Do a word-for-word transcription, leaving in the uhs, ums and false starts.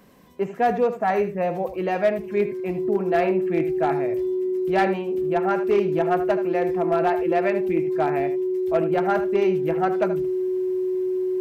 इसका जो साइज है वो eleven feet into nine feet का है, यानी यहाँ से यहाँ तक लेंथ हमारा इलेवन फीट का है और यहाँ से यहाँ तक